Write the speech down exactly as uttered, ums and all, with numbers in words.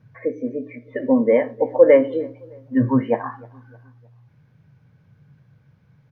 fait ses études secondaires au collège jésuite de Vaugirard.